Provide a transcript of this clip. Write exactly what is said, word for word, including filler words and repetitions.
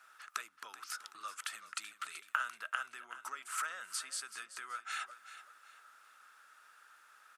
They both loved him deeply, and, and they were great friends. He said that they were...